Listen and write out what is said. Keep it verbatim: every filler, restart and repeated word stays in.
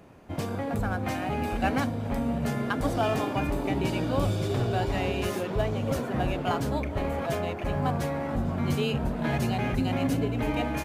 Kenapa sangat menarik gitu, karena aku selalu memposisikan diriku sebagai dua-duanya gitu, sebagai pelaku dan sebagai penikmat. Jadi uh, dengan dengan itu jadi mungkin